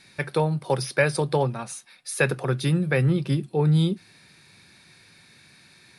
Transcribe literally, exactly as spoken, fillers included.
Elekton por speso donas, sed por ĝin venigi oni